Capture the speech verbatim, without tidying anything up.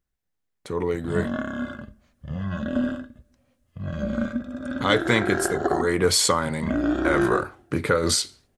Totally agree. I think it's the greatest signing ever because